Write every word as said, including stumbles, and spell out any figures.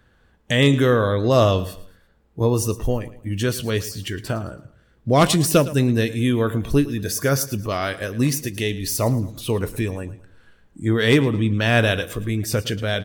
anger or love, what was the point? You just wasted your time. Watching something that you are completely disgusted by, at least it gave you some sort of feeling. You were able to be mad at it for being such a bad